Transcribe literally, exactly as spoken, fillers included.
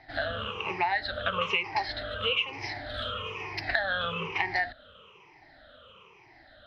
uh, rise of M R S A positive patients, um, and that